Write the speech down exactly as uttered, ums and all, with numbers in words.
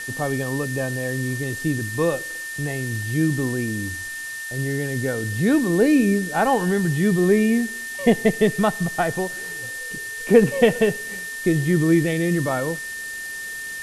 You're probably going to look down there and you're going to see the book named Jubilees. And you're going to go, Jubilees? I don't remember Jubilees in my Bible. Because Jubilees ain't in your Bible.